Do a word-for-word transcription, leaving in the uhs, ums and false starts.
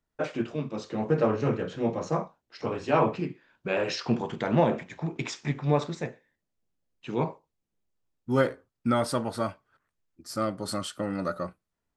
Là, tu te trompes parce qu'en fait, ta religion, elle dit absolument pas ça. Je t'aurais dit: «Ah OK, beh, je comprends totalement et puis du coup, explique-moi ce que c'est». Tu vois? Ouais, non, cent pour cent. cent pour cent, je suis complètement d'accord.